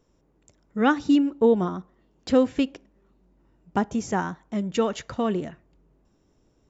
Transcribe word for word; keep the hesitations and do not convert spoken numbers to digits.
Rahim Omar Taufik Batisah and George Collyer